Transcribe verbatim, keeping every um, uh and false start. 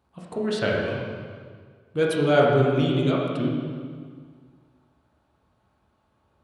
Of course I will. That's what I've been leading up to.